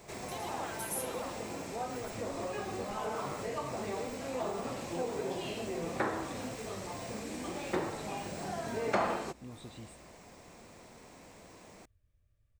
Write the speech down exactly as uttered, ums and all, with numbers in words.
No sé si